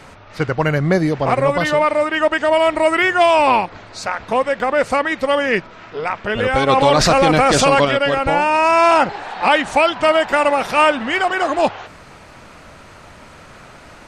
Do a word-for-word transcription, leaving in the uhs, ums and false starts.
Se te ponen en medio para va que Rodrigo, no pase. Va Rodrigo, pica balón, Rodrigo. Sacó de cabeza Mitrovic. La pelea Pedro, Pedro, Borja, la tasa la quiere ganar. Hay falta de Carvajal. Mira, mira cómo